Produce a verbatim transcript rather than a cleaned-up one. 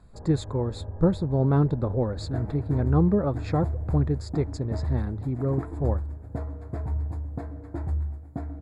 discourse, Percival mounted the horse, and taking a number of sharp-pointed sticks in his hand, he rode forth.